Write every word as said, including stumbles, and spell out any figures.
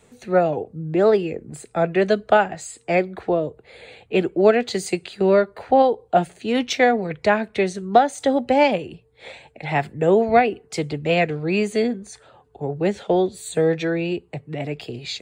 throw millions under the bus, end quote, in order to secure, quote, a future where doctors must obey and have no right to demand reasons or withhold surgery and medication.